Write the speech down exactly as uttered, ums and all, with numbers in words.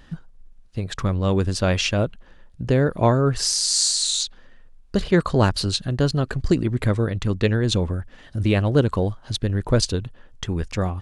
Things swam low with his eyes shut. There are s but here collapses and does not completely recover until dinner is over and the analytical has been requested to withdraw.